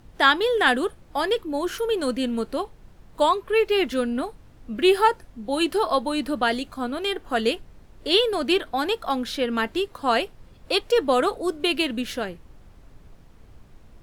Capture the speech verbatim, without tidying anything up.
তামিলনাড়ুর অনেক মৌসুমী নদীর মতো, কংক্রিটের জন্য বৃহৎ বৈধ অবৈধ বালি খননের ফলে এই নদীর অনেক অংশের মাটি ক্ষয় একটি বড় উদ্বেগের বিষয়।